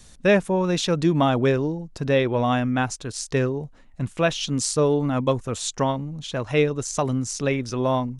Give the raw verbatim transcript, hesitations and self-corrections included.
Therefore they shall do my will, today while I am master still, and flesh and soul, now both are strong, shall hale the sullen slaves along.